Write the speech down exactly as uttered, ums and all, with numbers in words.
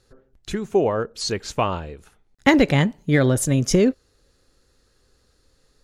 two four six five. And again, you're listening to